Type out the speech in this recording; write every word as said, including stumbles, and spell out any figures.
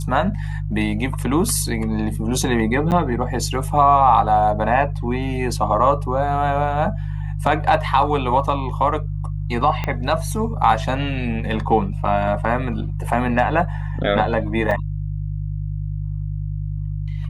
مان بيجيب فلوس، الفلوس اللي بيجيبها بيروح يصرفها على بنات وسهرات و فجأة تحول لبطل خارق يضحي بنفسه عشان الكون. فاهم فاهم النقلة، اه نقلة كبيرة يعني.